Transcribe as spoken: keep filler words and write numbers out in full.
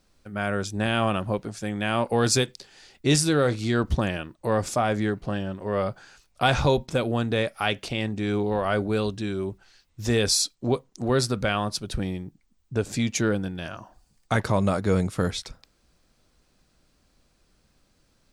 it matters now and I'm hoping for things now? Or is it, is there a year plan or a five-year plan or a, I hope that one day I can do or I will do this? What, where's the balance between the future and the now? I call not going first.